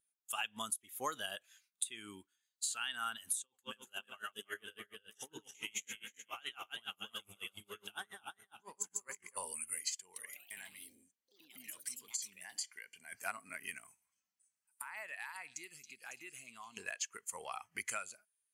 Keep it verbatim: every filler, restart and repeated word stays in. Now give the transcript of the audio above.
five months before that to sign on and soak into that part that you're going to totally change your body out like you were dying. Well, great, oh, and a great story. And I mean, you know, people have seen that script, and I, I don't know, you know, I had, I did get, I did hang on to that script for a while because